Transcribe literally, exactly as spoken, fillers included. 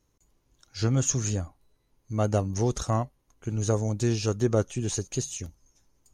Je me souviens, madame Vautrin, que nous avons déjà débattu de cette question.